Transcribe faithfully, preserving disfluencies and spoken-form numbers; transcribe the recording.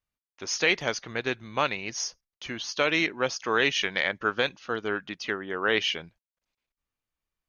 The state has committed monies to study restoration and prevent further deterioration.